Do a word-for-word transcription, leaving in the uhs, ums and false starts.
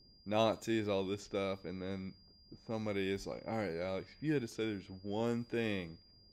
Nazis, all this stuff, and then somebody is like, all right, Alex, if you had to say there's one thing